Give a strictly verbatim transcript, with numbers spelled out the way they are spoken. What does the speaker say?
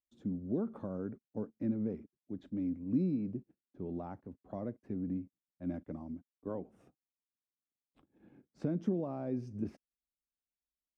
to work hard or innovate, which may lead to a lack of productivity and economic growth. Centralized